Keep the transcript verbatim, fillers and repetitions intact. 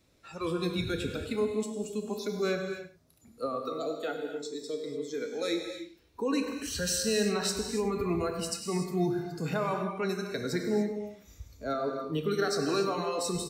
Rozhodně té péče taky velkou spoustu potřebuje. Ten auták dokonce i celkem rozžere olej. Kolik přesně na sto kilometrů nebo na tisíc kilometrů, to já vám úplně teďka neřeknu. Několikrát jsem dolejval, mal jsem